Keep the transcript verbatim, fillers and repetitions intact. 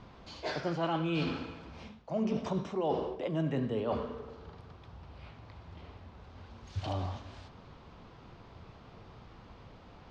어떤 사람이 공기 펌프로 빼면 된대요. 어,